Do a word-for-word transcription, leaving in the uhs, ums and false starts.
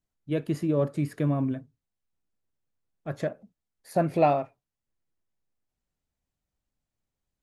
या किसी और चीज के मामले? अच्छा, सनफ्लावर।